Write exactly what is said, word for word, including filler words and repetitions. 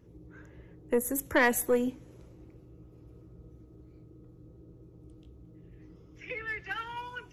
This is Presley. Taylor, don't!